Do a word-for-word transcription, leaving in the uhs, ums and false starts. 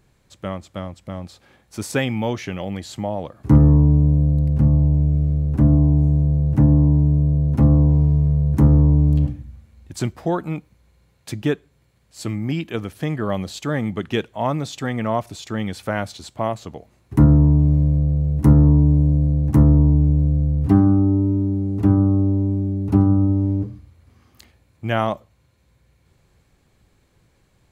bounce, bounce, bounce. It's the same motion, only smaller. It's important to get some meat of the finger on the string, but get on the string and off the string as fast as possible. Now,